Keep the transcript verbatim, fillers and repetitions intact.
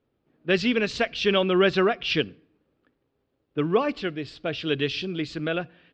There's even a section on the resurrection. The writer of this special edition, Lisa Miller,